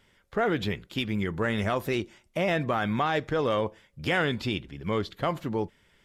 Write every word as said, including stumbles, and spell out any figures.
Prevagen, keeping your brain healthy, and by MyPillow, guaranteed to be the most comfortable.